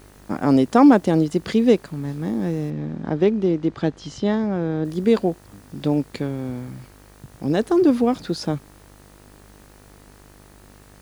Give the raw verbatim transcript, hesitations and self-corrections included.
En étant maternité privée quand même, hein, euh, avec des, des praticiens euh, libéraux. Donc, euh, on attend de voir tout ça.